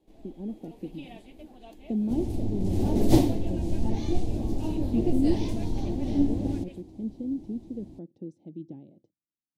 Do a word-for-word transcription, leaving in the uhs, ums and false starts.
the unaffectedness. The mice that were hypertension due to their fructose-heavy diet.